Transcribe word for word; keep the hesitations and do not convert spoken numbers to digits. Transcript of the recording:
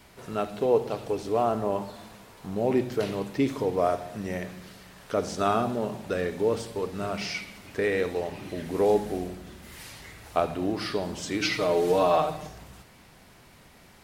na to takozvano molitveno tihovanje kad znamo da je Gospod naš telom u grobu, a dušom sišao u ad.